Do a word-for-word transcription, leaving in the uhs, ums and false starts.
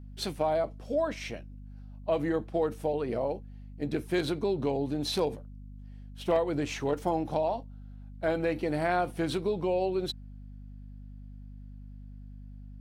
diversify a portion of your portfolio into physical gold and silver. Start with a short phone call, and they can have physical gold and